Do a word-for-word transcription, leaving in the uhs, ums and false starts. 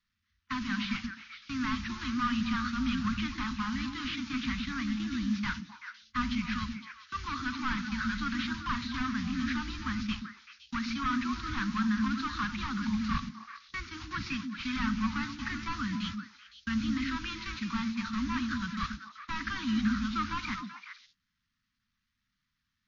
他表示，近来中美贸易战和美国制裁华为对世界产生了一定的影响。他指出，中国和土耳其合作的深化需要稳定的双边关系。我希望中土两国能够做好必要的工作，增进互信，使两国关系更加稳定。稳定的双边政治关系和贸易合作，在各领域的合作发展。